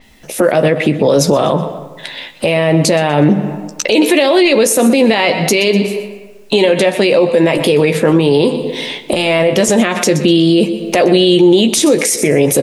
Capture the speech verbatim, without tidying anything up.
for other people as well. And um, infidelity was something that did, you know, definitely open that gateway for me. And it doesn't have to be that we need to experience